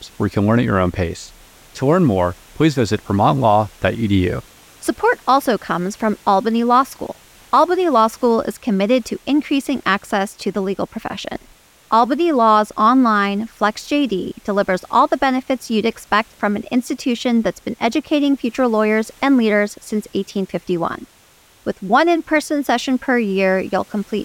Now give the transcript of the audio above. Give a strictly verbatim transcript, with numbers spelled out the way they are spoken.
where you can learn at your own pace. To learn more, please visit vermont law dot e d u. Support also comes from Albany Law School. Albany Law School is committed to increasing access to the legal profession. Albany Law's online FlexJD delivers all the benefits you'd expect from an institution that's been educating future lawyers and leaders since eighteen fifty-one. With one in-person session per year, you'll complete